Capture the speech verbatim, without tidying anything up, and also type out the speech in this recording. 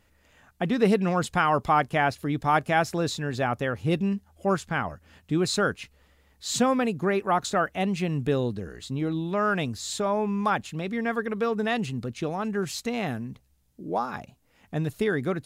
I do the Hidden Horsepower podcast for you podcast listeners out there. Hidden Horsepower. Do a search. So many great Rockstar engine builders, and you're learning so much. Maybe you're never going to build an engine, but you'll understand why. And the theory, go to